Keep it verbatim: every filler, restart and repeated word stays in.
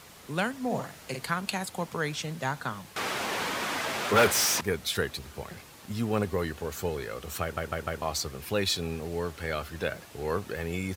Learn more at Comcast Corporation dot com. Let's get straight to the point. You want to grow your portfolio to fight, fight, fight, fight loss of inflation or pay off your debt or any